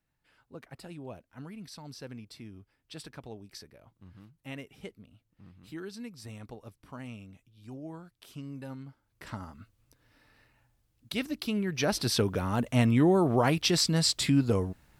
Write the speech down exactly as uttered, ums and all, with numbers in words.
Look, I tell you what, I'm reading Psalm seventy-two just a couple of weeks ago, mm-hmm. and it hit me. Mm-hmm. Here is an example of praying, your kingdom come. Give the king your justice, O God, and your righteousness to the